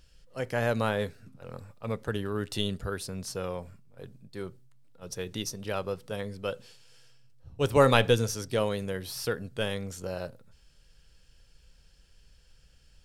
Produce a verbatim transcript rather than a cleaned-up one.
like I have my, I don't know, I'm a pretty routine person, so I do, I would say, a decent job of things. But with where my business is going, there's certain things that